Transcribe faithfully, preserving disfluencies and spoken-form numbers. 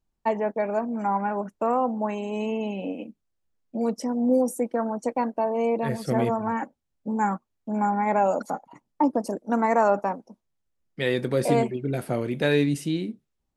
A Joker dos no me gustó, muy, mucha música, mucha cantadera, Eso mucha mismo. broma. No, no me agradó tanto. Ay, cónchale, no me agradó tanto. Mira, yo te puedo decir mi Eh, película favorita de D C.